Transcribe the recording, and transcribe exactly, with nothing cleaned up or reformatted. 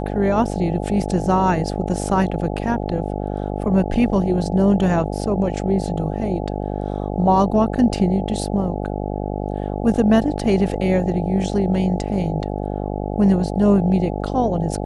curiosity to feast his eyes with the sight of a captive from a people he was known to have so much reason to hate, Magua continued to smoke. With the meditative air that he usually maintained when there was no immediate call on his